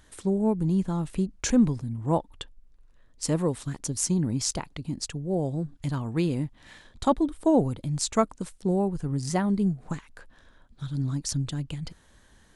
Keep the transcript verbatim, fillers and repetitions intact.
floor beneath our feet trembled and rocked. Several flats of scenery stacked against a wall at our rear toppled forward and struck the floor with a resounding whack, not unlike some gigantic